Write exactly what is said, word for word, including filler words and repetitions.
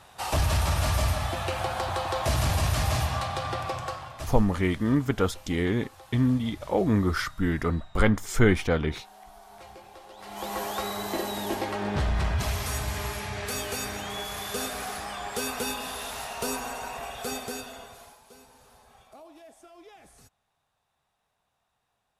Vom Regen wird das Gel in die Augen gespült und brennt fürchterlich.